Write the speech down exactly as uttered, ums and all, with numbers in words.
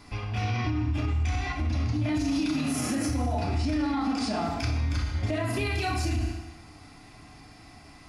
Kibic zespołowy Zielona Warszawa. Teraz wielkie okrzyki.